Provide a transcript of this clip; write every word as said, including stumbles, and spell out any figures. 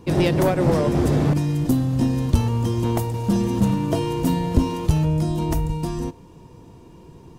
of the underwater world.